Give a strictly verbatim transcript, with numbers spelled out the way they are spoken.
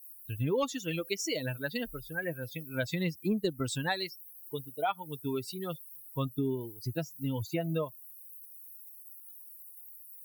tus negocios o en lo que sea, en las relaciones personales, relaciones interpersonales, con tu trabajo, con tus vecinos, con tu, si estás negociando